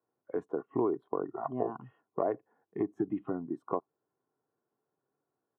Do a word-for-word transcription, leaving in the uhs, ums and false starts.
ester fluids, for example, yeah. right? It's a different viscosity.